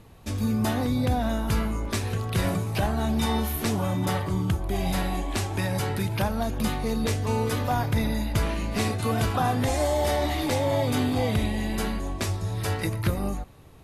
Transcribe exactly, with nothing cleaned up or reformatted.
Himaya ke talango fua maumpe Betu talaki hele o pae He koe pale